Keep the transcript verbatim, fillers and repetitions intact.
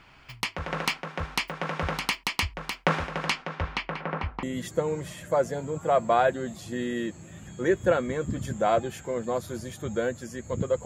E estamos fazendo um trabalho de letramento de dados com os nossos estudantes e com toda a